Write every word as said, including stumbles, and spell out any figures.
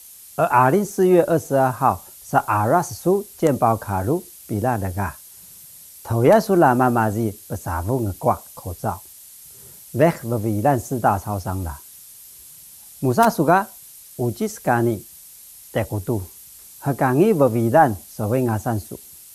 而阿令四月二十二号是阿拉斯苏健保卡路比拉那个，头一数拉妈妈是不啥物个挂口罩，weg不为咱四大超商啦。穆萨苏个有几十个呢？在古都，和讲伊不为咱所谓亚善数。